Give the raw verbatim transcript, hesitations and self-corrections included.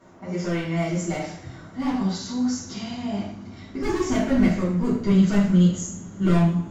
I just saw it and then I just left. Then I got so scared because this happened like for a good twenty five minutes long.